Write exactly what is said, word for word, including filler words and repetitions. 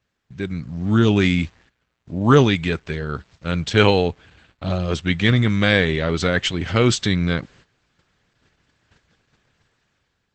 didn't really, really get there until uh, it was beginning of May. I was actually hosting that